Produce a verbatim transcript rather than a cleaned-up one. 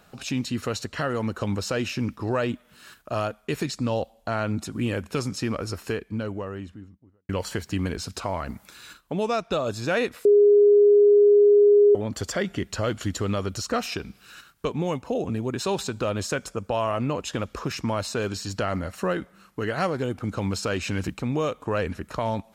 opportunity for us to carry on the conversation, great. Uh, if it's not, and you know, it doesn't seem like there's a fit, no worries. We've, we've lost fifteen minutes of time. And what that does is, A, it f- I want to take it to hopefully to another discussion. But more importantly, what it's also done is said to the buyer, I'm not just going to push my services down their throat. We're going to have an open conversation. If it can work, great. And if it can't,